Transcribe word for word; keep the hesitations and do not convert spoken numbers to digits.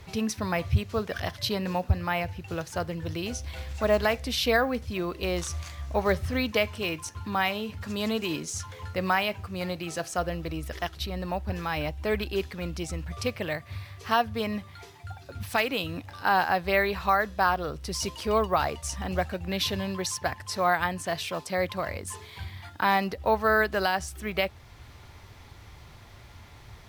Things from my people, the Akchi and the Mopan Maya people of Southern Belize. What I'd like to share with you is over three decades, my communities, the Maya communities of Southern Belize, the Akchi and the Mopan Maya, thirty-eight communities in particular, have been fighting a, a very hard battle to secure rights and recognition and respect to our ancestral territories. And over the last three decades,